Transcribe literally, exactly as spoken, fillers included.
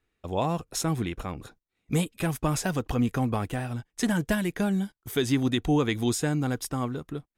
avoir sans vous les prendre. Mais quand vous pensez à votre premier compte bancaire, tu sais, dans le temps à l'école, là, vous faisiez vos dépôts avec vos scènes dans la petite enveloppe, là.